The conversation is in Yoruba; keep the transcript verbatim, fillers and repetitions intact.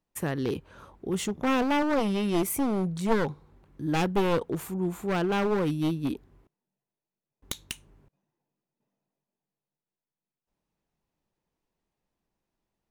ìsàlẹ̀ òṣùpá aláwọ̀ ìyeyè sì ń jò lábẹ́ òfurufú aláwọ̀ ìyeyè.